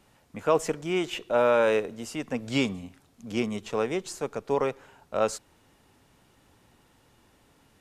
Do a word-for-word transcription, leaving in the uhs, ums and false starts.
Михаил Сергеевич э, действительно гений, гений человечества, который... Э,